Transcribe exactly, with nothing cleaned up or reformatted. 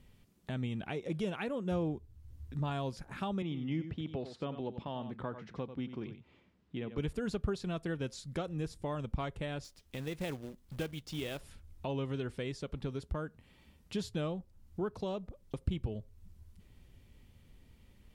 I mean, I again, I don't know, Miles, how many new people stumble upon the Cartridge Club Weekly. You know, but if there's a person out there that's gotten this far in the podcast and they've had W T F all over their face up until this part, just know we're a club of people